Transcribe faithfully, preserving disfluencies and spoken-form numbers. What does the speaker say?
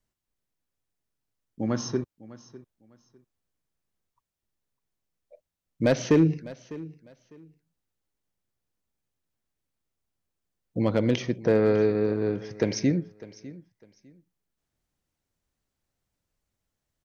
ممثل ممثل ممثل مثل مثل مثل وما كملش في الت... وما كملش في الت... في في التمثيل. التمثيل في التمثيل